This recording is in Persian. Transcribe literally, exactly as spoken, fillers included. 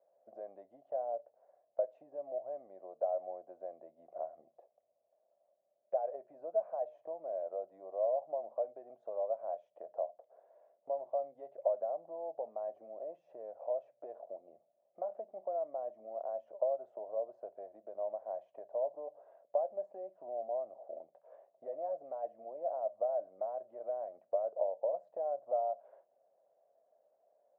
زندگی کرد و چیز مهمی رو در مورد زندگی فهمید. در اپیزود هشتم رادیو راه ما میخوایم بریم سراغ هشت کتاب. ما میخوایم یک آدم رو با مجموعه شعرهاش بخونیم. من فکر میکنم مجموعه اشعار سهراب سپهری به نام هشت کتاب رو باید مثل یک رمان خوند. یعنی از مجموعه اول مرگ رنگ باید آغاز کرد و